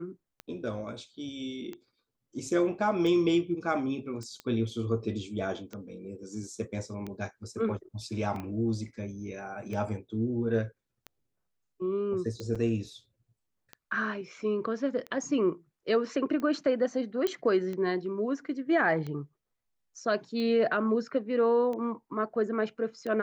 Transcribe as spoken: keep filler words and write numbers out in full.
Então, acho que isso é um caminho, meio que um caminho para você escolher os seus roteiros de viagem também, né? Às vezes você pensa num lugar que você hum. pode conciliar a música e a, e a aventura. Hum. Não sei se você tem isso. Ai, sim, com certeza. Assim, eu sempre gostei dessas duas coisas, né? De música e de viagem. Só que a música virou uma coisa mais profissional